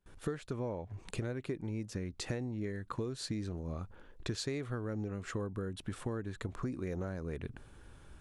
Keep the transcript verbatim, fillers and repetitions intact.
First of all, Connecticut needs a ten-year closed season law to save her remnant of shorebirds before it is completely annihilated.